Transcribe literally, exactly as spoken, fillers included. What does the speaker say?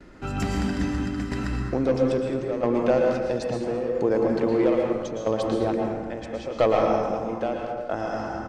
Un dels objectius de la unitat és també poder contribuir a la formació de l'estudiant. És per això que la unitat eh,